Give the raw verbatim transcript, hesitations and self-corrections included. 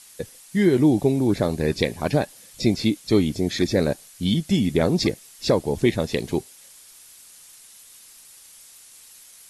岳麓公路上的检查站近期就已经实现了一地两检，效果非常显著。